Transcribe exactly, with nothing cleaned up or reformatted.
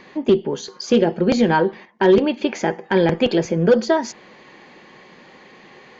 Aquest tipus siga provisional, el límit fixat en l'article cent dotze